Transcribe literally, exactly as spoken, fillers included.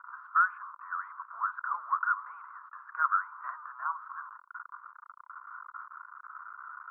dispersion theory before his coworker made his discovery and announcement.